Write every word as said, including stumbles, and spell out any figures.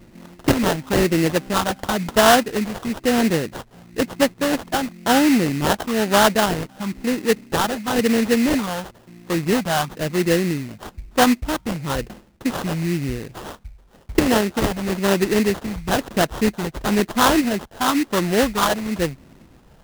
Timberland clothing is a product of Dove Industry Standards. It's the first and only natural raw diet complete with dotted vitamins and minerals for your dog's everyday needs. From puppyhood to senior years. Canine clothing is one of the industry's best kept secrets, and the time has come for more guardians of